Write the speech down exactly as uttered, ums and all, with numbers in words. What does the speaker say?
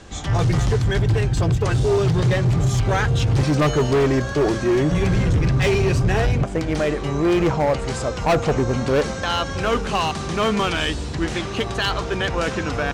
I've been stripped from everything, so I'm starting all over again from scratch. This is like a really important view. You're going to be using an alias name. I think you made it really hard for yourself. I probably wouldn't do it. Uh, no car, no money. We've been kicked out of the networking event.